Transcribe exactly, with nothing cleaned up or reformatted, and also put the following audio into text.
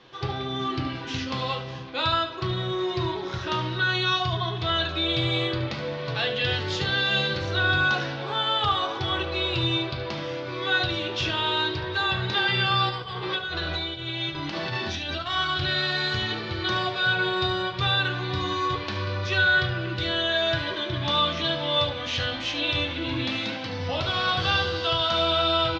خداوندا